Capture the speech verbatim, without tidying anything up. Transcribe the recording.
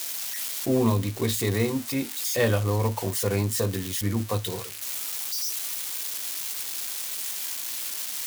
Uno di questi eventi è la loro conferenza degli sviluppatori.